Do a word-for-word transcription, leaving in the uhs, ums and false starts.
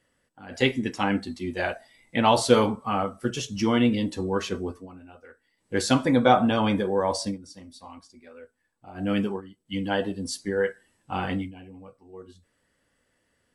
uh, taking the time to do that. And also uh, for just joining into worship with one another. There's something about knowing that we're all singing the same songs together, uh, knowing that we're united in spirit uh, and united in what the Lord is doing.